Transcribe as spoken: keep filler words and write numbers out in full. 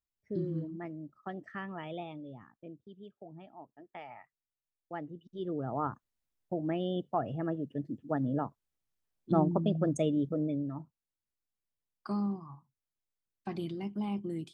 คืออือฮึมันค่อนข้างร้ายแรงเลยอ่ะเป็นพี่พี่คงให้ออกตั้งแต่วันที่พี่รู้แล้วอ่ะคงไม่ปล่อยให้มาอยู่จนถึงทุกวันนี้หรอกอืน้องก็เป็นคนใจมดีคนหนึ่งเนาะก็ประเด็นแรกๆเลย